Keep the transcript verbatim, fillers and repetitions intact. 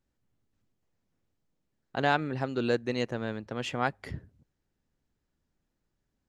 انا يا عم الحمد لله الدنيا تمام، انت ماشي معاك؟